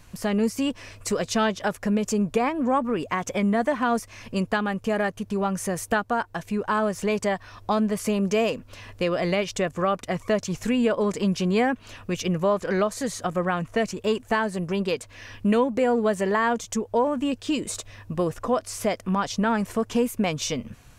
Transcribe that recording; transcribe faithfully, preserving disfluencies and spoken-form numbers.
Sanusi to a charge of committing gang robbery at another house in Taman Tiara Titiwangsa, Stapa a few hours later on the same day. They were alleged to have robbed a thirty-three-year-old engineer, which involved losses of around thirty-eight thousand ringgit. No bail was allowed to all the accused. Both courts set March ninth for case mention.